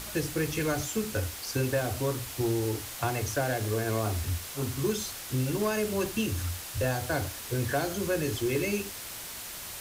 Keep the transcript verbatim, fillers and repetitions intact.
șaptesprezece la sută sunt de acord cu anexarea Groenlandei. În plus, nu are motiv de atac. În cazul Venezuelei,